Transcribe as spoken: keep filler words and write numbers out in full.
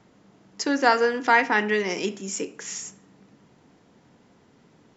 two thousand five hundred and eighty six